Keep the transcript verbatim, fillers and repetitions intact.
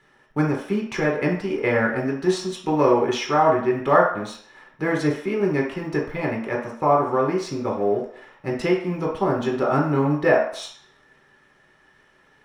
When the feet tread empty air and the distance below is shrouded in darkness, there is a feeling akin to panic at the thought of releasing the hold and taking the plunge into unknown depths.